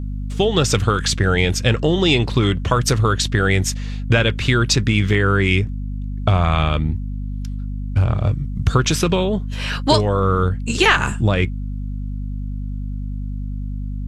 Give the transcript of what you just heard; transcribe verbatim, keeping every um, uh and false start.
fullness of her experience and only include parts of her experience that appear to be very um, uh, purchasable well, or yeah, like